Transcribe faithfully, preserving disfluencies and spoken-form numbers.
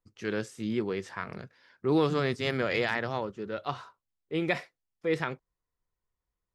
觉得习以为常了。如果说你今天没有 A I 的话，我觉得啊，应该非常